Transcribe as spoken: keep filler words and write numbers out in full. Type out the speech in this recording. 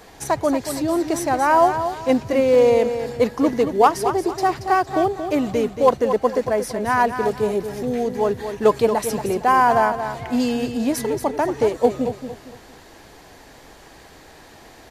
Esa conexión que se ha dado entre el club de Guasos de Vichasca con el deporte, el deporte tradicional, que lo que es el fútbol, lo que es la cicletada, y, y eso es lo importante.